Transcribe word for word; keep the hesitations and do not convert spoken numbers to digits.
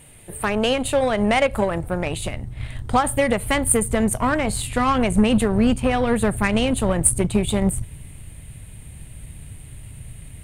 financial and medical information. Plus, their defense systems aren't as strong as major retailers or financial institutions.